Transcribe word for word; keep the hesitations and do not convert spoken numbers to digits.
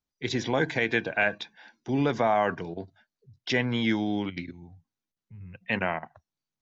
It is located at Bulevardul Geniuliu, N R.